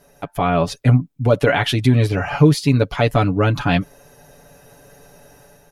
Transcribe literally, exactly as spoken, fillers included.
files. And what they're actually doing is they're hosting the Python runtime.